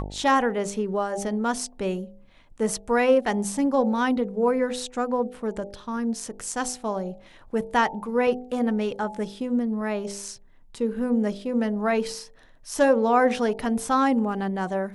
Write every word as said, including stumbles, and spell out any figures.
Shattered as he was and must be, this brave and single-minded warrior struggled for the time successfully with that great enemy of the human race, to whom the human race so largely consign one another.